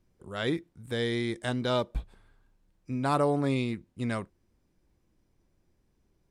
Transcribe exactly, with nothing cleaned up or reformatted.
right? They end up not only, you know,